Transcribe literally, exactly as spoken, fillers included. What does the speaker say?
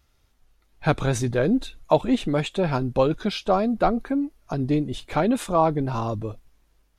Herr Präsident, auch ich möchte Herrn Bolkestein danken, an den ich keine Fragen habe.